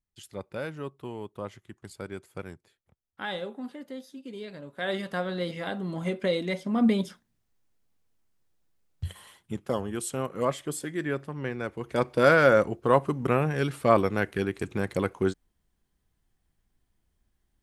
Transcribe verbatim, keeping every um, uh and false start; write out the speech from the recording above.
de estratégia ou tu, tu acha que pensaria diferente? Ah, eu com certeza seguiria, cara. O cara já tava aleijado, morrer pra ele ia ser uma bênção. Então, e o senhor, eu acho que eu seguiria também, né? Porque até o próprio Bran, ele fala, né? Aquele que ele tem aquela coisa